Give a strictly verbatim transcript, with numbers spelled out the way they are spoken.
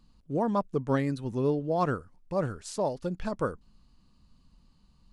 Warm up the brains with a little water, butter, salt, and pepper.